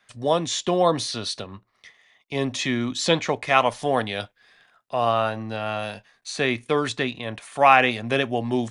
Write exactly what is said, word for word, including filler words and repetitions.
one storm system into Central California on, uh, say, Thursday and Friday, and then it will move